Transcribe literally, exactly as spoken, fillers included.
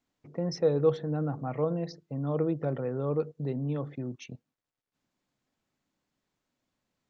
existencia de dos enanas marrones en órbita alrededor de Neo Fiuchi.